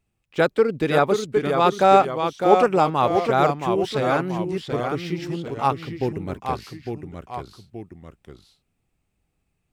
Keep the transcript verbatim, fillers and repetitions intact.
چتر دٔریاوس پٮ۪ٹھ واقع کوٹرلام آبشار چھُ سیاحن ہٕنٛدِ پُرکٔشش ہُنٛد اکھ بوٚڑ مرکز۔